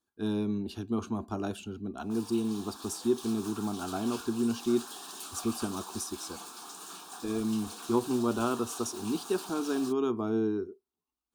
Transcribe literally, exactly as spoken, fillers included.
Ähm, ich hatte mir auch schon mal ein paar Live-Schnitte mit angesehen, was passiert, wenn der gute Mann alleine auf der Bühne steht. Das wird ja im Akustikset. Ähm, die Hoffnung war da, dass das eben nicht der Fall sein würde, weil